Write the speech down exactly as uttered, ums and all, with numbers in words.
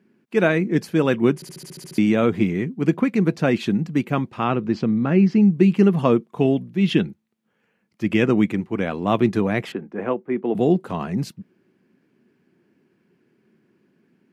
G'day, it's Phil Edwards, C E O here, with a quick invitation to become part of this amazing beacon of hope called Vision. Together we can put our love into action to help people of all kinds